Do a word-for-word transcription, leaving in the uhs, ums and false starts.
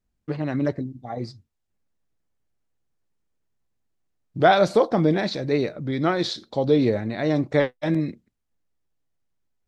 واحنا نعمل لك اللي انت عايزه. بقى بس هو كان بيناقش قضيه، بيناقش قضيه يعني ايا كان.